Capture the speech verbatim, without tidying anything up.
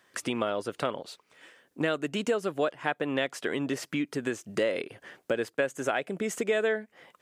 sixty miles of tunnels. Now, the details of what happened next are in dispute to this day, but as best as I can piece together,